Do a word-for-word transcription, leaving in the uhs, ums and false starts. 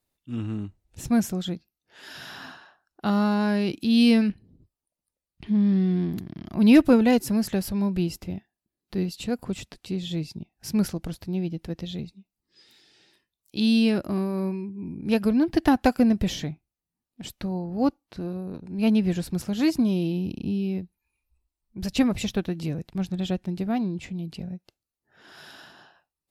Угу. Смысл жить. А, и м- у нее появляется мысль о самоубийстве. То есть человек хочет уйти из жизни. Смысла просто не видит в этой жизни. И э, я говорю, ну ты так, так и напиши, что вот э, я не вижу смысла жизни, и, и зачем вообще что-то делать? Можно лежать на диване и ничего не делать.